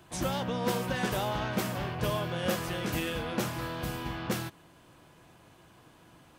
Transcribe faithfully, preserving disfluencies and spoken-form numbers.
Troubles that are